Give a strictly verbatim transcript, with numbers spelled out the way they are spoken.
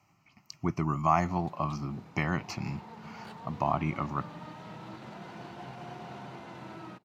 with the revival of the baryton, a body of re-